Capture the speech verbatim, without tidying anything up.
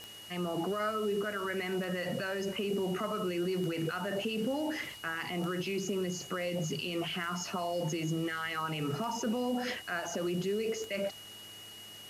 or grow, we've got to remember that those people probably live with other people, uh, and reducing the spreads in households is nigh on impossible. Uh, so we do expect